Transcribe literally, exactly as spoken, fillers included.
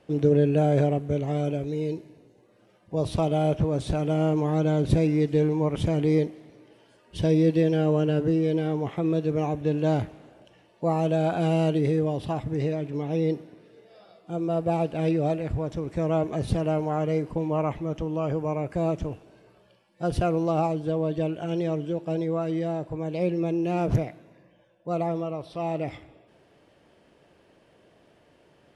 الحمد لله رب العالمين، والصلاة والسلام على سيد المرسلين سيدنا ونبينا محمد بن عبد الله وعلى آله وصحبه أجمعين. أما بعد، أيها الإخوة الكرام، السلام عليكم ورحمة الله وبركاته. أسأل الله عز وجل أن يرزقني وإياكم العلم النافع والعمل الصالح.